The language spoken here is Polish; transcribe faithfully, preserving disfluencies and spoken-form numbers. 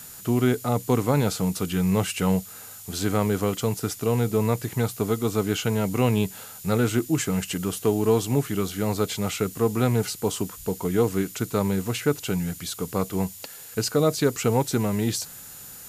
który, a porwania są codziennością, wzywamy walczące strony do natychmiastowego zawieszenia broni. Należy usiąść do stołu rozmów i rozwiązać nasze problemy w sposób pokojowy, czytamy w oświadczeniu episkopatu. Eskalacja przemocy ma miejsce